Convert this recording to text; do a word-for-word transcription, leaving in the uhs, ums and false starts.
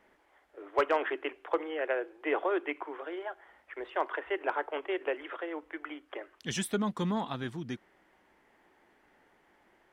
Voyant que j'étais le premier à la redécouvrir, je me suis empressé de la raconter et de la livrer au public. Et justement, comment avez-vous découvert